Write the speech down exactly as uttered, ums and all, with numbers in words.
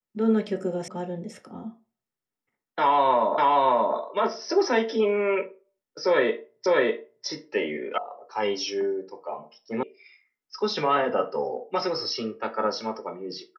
どんな曲がすかあるんですか？ああ、ああ、ま、すごい最近、すごいすごい、ちっていう、あ、怪獣とかも聞きま少し前だと、ま、それこそ新宝島とかミュージッ